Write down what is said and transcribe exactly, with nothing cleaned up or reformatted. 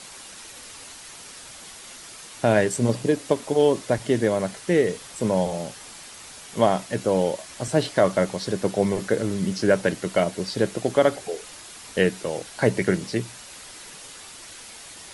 はい、その知床だけではなくて、その、まあ、えっと、旭川からこう知床を向かう道だったりとか、あと知床からこう、えっと、帰ってくる道